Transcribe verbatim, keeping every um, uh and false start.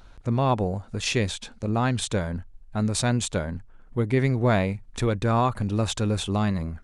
The marble, the schist, the limestone, and the sandstone were giving way to a dark and lustreless lining.